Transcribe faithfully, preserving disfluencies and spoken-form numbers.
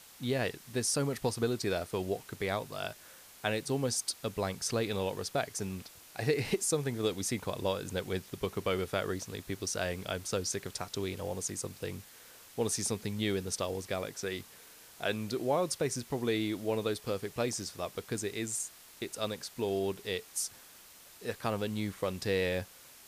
yeah, there's so much possibility there for what could be out there, and it's almost a blank slate in a lot of respects. And it's something that we've seen quite a lot, isn't it, with the Book of Boba Fett recently? People saying, I'm so sick of Tatooine, I want to see something, want to see something new in the Star Wars galaxy. And Wild Space is probably one of those perfect places for that, because it is, it's unexplored, it's a kind of a new frontier,